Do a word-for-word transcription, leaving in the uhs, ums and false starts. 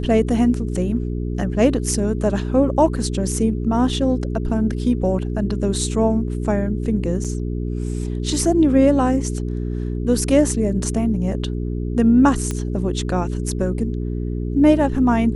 played the Handel theme, and played it so that a whole orchestra seemed marshalled upon the keyboard under those strong, firm fingers. She suddenly realized, though scarcely understanding it, the must of which Garth had spoken, and made up her mind